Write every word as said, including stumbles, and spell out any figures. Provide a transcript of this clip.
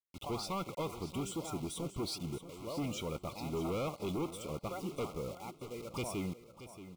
Entre cinq offre deux sources de son possibles, une sur la partie lower et l'autre sur la partie upper. Pressez une.